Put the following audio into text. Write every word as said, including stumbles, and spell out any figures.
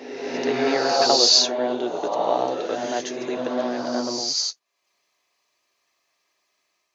The near palace surrounded with wild but magically benign animals.